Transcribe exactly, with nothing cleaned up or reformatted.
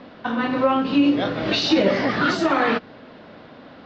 Am I in the wrong key? Yep. Shit, I'm sorry.